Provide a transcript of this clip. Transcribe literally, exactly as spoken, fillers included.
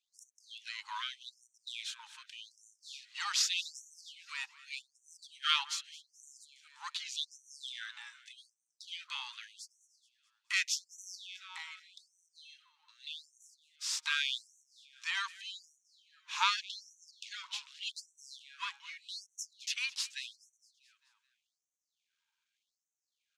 You've arrived. Useful for me. You're seen with crowds, rookies, and the team ballers. It's a stay. Therefore, how do you coach what you need to teach them?